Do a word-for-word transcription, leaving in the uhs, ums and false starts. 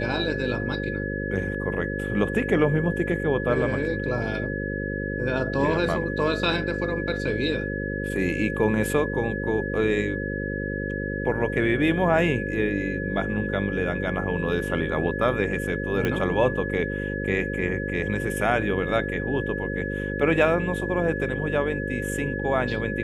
reales de las máquinas. Es correcto. Los tickets, los mismos tickets que botaba la Eh, máquina. claro. A todos Mira, esos, toda esa gente fueron perseguidas. sí, y con eso, con, con, eh, por lo que vivimos ahí, eh, más nunca le dan ganas a uno de salir a votar, de ejercer tu derecho al Bueno, voto, que, que, que, que es necesario, ¿verdad? Que es justo, porque... Pero ya nosotros eh, tenemos ya veinticinco años,